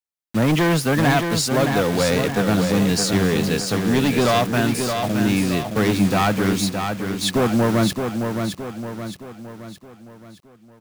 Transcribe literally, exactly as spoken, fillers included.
Rangers, they're going to have to slug their way if they're going to win this series. It's a really good offense. Only the Braves and Dodgers scored more runs, scored more runs, scored more runs, scored more runs, scored more runs, scored more runs.